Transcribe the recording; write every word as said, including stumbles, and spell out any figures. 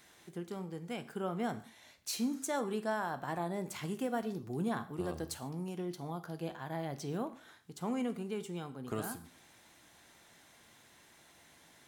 될 정도인데 그러면 진짜 우리가 말하는 자기계발이 뭐냐? 우리가 어. 또 정의를 정확하게 알아야지요. 정의는 굉장히 중요한 거니까. 그렇습니다.